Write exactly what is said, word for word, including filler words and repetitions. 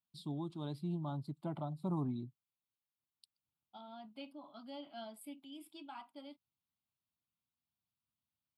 सोच और ऐसी ही मानसिकता ट्रांसफ़र हो रही है? अ, देखो अगर अ, सिटीज़ की बात करें